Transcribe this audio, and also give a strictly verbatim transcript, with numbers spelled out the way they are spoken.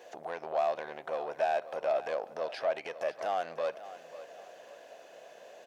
where the Wild are going to go with that, but uh, they'll they'll try to get that done. But